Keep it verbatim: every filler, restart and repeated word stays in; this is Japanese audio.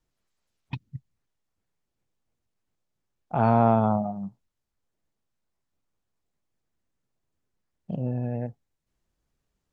ああ、えー、